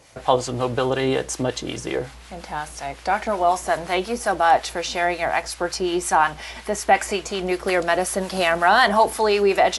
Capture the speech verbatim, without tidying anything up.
Policy of mobility, it's much easier. Fantastic. Doctor Wilson, thank you so much for sharing your expertise on the SPECT C T nuclear medicine camera, and hopefully we've educated